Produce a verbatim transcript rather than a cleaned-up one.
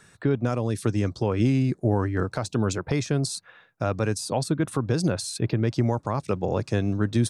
good not only for the employee or your customers or patients, uh, but it's also good for business. It can make you more profitable. It can reduce